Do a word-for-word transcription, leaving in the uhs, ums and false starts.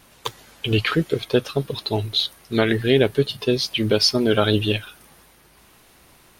Les crues peuvent être importantes, malgré la petitesse du bassin de la rivière.